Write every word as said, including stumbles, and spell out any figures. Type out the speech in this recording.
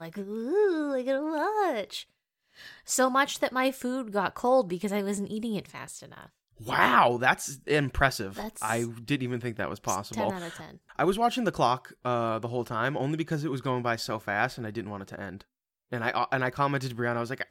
Like, ooh, I gotta watch. So much that my food got cold because I wasn't eating it fast enough. Wow, that's impressive. That's I didn't even think that was possible. ten out of ten. I was watching the clock uh, the whole time, only because it was going by so fast and I didn't want it to end. And I and I commented to Brianna, I was like,